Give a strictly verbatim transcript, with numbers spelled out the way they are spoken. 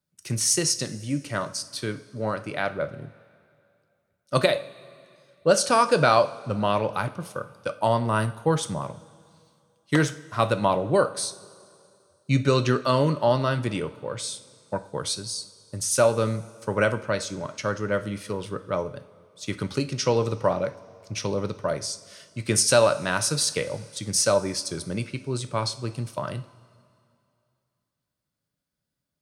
consistent view counts to warrant the ad revenue. Okay, let's talk about the model I prefer, the online course model. Here's how that model works. You build your own online video course or courses and sell them for whatever price you want. Charge whatever you feel is re- relevant. So you have complete control over the product, control over the price. You can sell at massive scale. So you can sell these to as many people as you possibly can find.